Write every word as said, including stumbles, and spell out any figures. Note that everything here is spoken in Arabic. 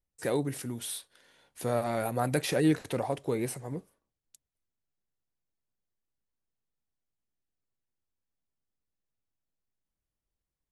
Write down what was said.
قوي بالفلوس. فما عندكش اي اقتراحات كويسه يا محمد؟